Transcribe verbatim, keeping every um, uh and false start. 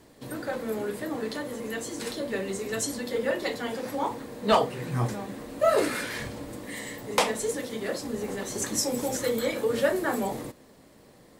Un peu comme on le fait dans le cas des exercices de Kegel. Les exercices de Kegel, quelqu'un est au courant? Non. non. non. Les exercices de Kegel sont des exercices qui sont conseillés aux jeunes mamans